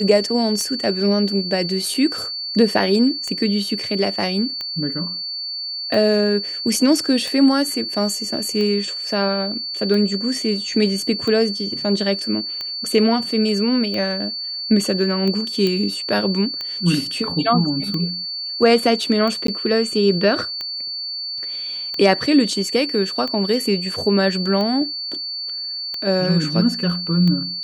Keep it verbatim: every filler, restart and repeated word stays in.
gâteau en dessous, tu as besoin donc, bah, de sucre, de farine. C'est que du sucre et de la farine. D'accord. Euh, ou sinon, ce que je fais, moi, c'est, enfin, c'est ça, c'est, je trouve ça, ça donne du goût, c'est, tu mets des spéculoos di- enfin, directement. Donc, c'est moins fait maison, mais, euh, mais ça donne un goût qui est super bon. Tu, Oui, tu croquant mélanges, en dessous. ouais, ça, tu mélanges spéculoos et beurre. Et après, le cheesecake, euh, je crois qu'en vrai, c'est du fromage blanc. Euh, J'aurais je dit crois que mascarpone.